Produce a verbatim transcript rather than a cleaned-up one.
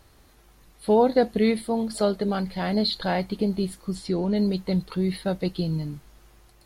Vor der Prüfung sollte man keine streitigen Diskussionen mit dem Prüfer beginnen.